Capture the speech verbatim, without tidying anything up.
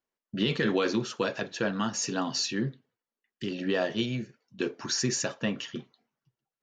Bien que l'oiseau soit habituellement silencieux, il lui arrive de pousser certains cris.